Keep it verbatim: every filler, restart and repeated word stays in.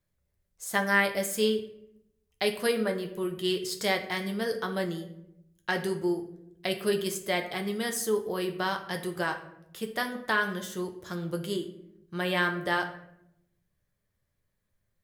ꯁꯉꯥꯏ ꯑꯁꯤ ꯑꯩꯈꯣꯏ ꯃꯅꯤꯄꯨꯔꯒꯤ ꯁ꯭ꯇꯦꯠ ꯑꯦꯅꯤꯃꯦꯜ ꯑꯃꯅꯤ, ꯑꯗꯨꯕꯨ ꯑꯩꯈꯣꯏꯒꯤ ꯁ꯭ꯇꯦꯠ ꯑꯦꯅꯤꯃꯦꯜꯁꯨ ꯑꯣꯏꯕ ꯑꯗꯨꯒ ꯈꯤꯇꯪ ꯇꯥꯡꯅꯁꯨ ꯐꯪꯕꯒꯤ ꯃꯌꯥꯝꯗ